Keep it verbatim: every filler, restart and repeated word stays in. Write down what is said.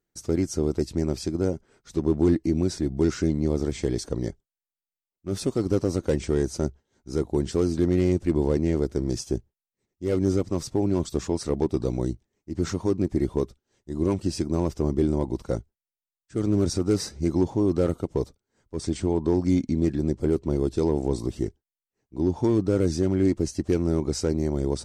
раствориться в этой тьме навсегда, чтобы боль и мысли больше не возвращались ко мне. Но все когда-то заканчивается. Закончилось для меня и пребывание в этом месте. Я внезапно вспомнил, что шел с работы домой, и пешеходный переход, и громкий сигнал автомобильного гудка. Черный «Мерседес» и глухой удар о капот, после чего долгий и медленный полет моего тела в воздухе. Глухой удар о землю и постепенное угасание моего